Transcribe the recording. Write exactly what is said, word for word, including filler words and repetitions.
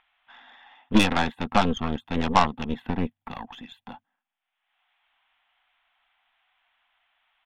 vieraista kansoista ja valtavista rikkauksista.